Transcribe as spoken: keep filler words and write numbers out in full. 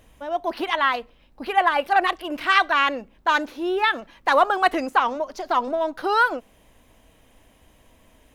ไม่ว่ากูคิดอะไรกูคิดอะไรก็เรานัดกินข้าวกันตอนเที่ยงแต่ว่ามึงมาถึงสองสองโมงครึ่ง